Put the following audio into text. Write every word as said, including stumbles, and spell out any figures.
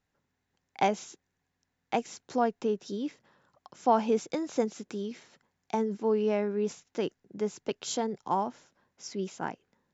as exploitative for his insensitive and voyeuristic depiction of suicide.